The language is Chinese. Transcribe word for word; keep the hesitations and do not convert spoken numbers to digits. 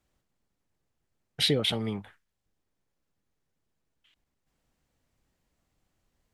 是有生命的。